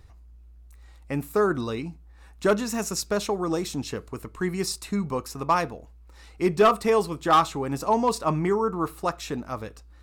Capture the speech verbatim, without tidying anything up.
And thirdly, Judges has a special relationship with the previous two books of the Bible. It dovetails with Joshua and is almost a mirrored reflection of it.